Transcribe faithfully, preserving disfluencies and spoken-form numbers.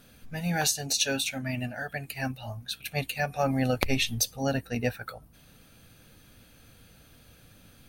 Many residents chose to remain in urban kampongs, which made kampong relocations politically difficult.